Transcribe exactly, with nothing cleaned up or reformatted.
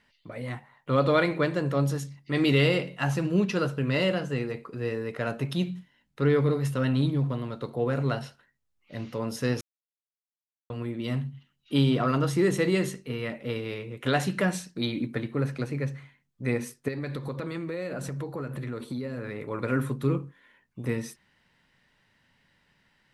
Vaya, lo voy a tomar en cuenta entonces. Me miré hace mucho las primeras de, de, de, de Karate Kid, pero yo creo que estaba niño cuando me tocó verlas. Entonces, muy bien. Y hablando así de series eh, eh, clásicas y, y películas clásicas, de este, me tocó también ver hace poco la trilogía de Volver al Futuro. De